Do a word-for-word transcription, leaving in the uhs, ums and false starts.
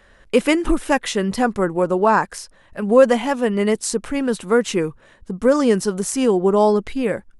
If imperfection tempered were the wax, and were the heaven in its supremest virtue, the brilliance of the seal would all appear.